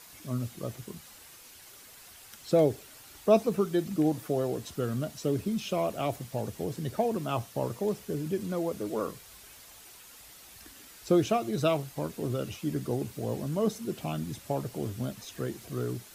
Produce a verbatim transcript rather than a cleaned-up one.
Ernest Rutherford. So Rutherford did the Gould foil experiment. So he shot alpha particles, and he called them alpha particles because he didn't know what they were. So he shot these alpha particles at a sheet of gold foil, and most of the time these particles went straight through